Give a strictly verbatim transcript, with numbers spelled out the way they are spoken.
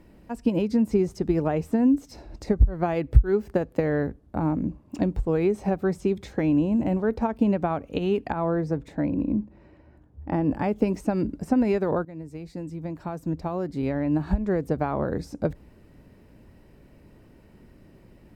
asking agencies to be licensed to provide proof that their um, employees have received training, and we're talking about eight hours of training. And I think some, some of the other organizations, even cosmetology, are in the hundreds of hours of